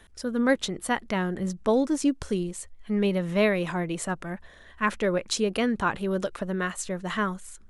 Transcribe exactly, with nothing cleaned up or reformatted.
So the merchant sat down as bold as you please, and made a very hearty supper, after which he again thought he would look for the master of the house.